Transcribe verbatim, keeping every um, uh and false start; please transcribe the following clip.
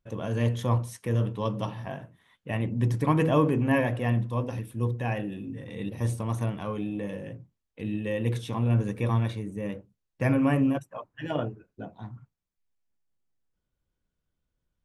بتبقى زي تشارتس كده بتوضح آه، يعني بتتربط قوي بدماغك، يعني بتوضح الفلو بتاع ال- الحصة مثلا، او الليكتشر اللي انا بذاكرها ماشي ازاي. تعمل مايند مابس او حاجة ولا لا؟